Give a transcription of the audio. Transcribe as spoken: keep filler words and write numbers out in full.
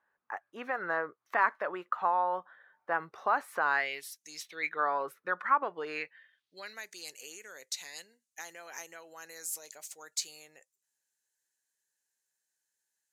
even the fact that we call them plus size, these three girls, they're probably, one might be an eight or a ten. I know, I know one is like a fourteen.